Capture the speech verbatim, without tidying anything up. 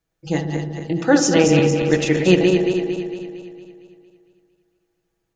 Impersonating Richard Haydn.